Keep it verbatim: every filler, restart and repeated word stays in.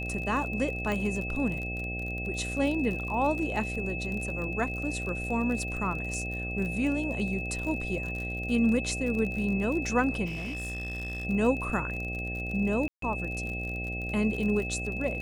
to that lit by his opponent, which flamed in all the effulgence of a reckless reformer's promise, revealing a utopia in which there would be no drunkenness, no crime, no poverty, and in which the rich